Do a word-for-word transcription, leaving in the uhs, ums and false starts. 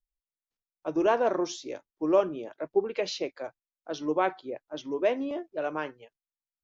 Adorada a Rússia, Polònia, República Txeca, Eslovàquia, Eslovènia i Alemanya.